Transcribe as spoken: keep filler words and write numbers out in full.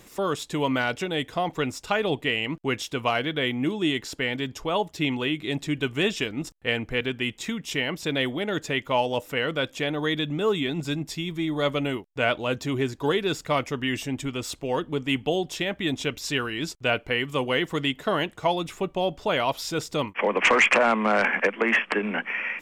first to imagine a conference title game, which divided a newly expanded twelve-team league into divisions and pitted the two champs in a winner-take-all affair that generated millions in T V revenue. That led to his greatest contribution to the sport with the Bowl Championship Series that paved the way for the current college football playoff system. For the first time, uh, at least in